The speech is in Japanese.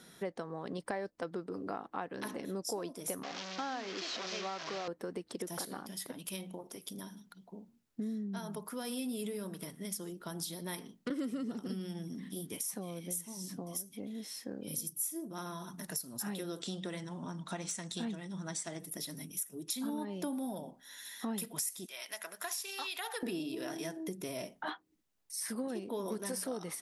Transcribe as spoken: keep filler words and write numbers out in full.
彼とも似通った部分があるんで、向こう行っても、はい、一緒にワークアウトできるかなって。確かに確かに健康的な、なんかこう、うん、あ僕は家にいるよみたいなね、そういう感じじゃない。うん、いいですね。そうです。そうです。え実は、なんかその先ほど筋トレの、はい、あの彼氏さん筋トレの話されてたじゃないですか。はい、うちの夫も結構好きで、はい、なんか昔ラグビーはやってて、あ、すごい、ごつそうです。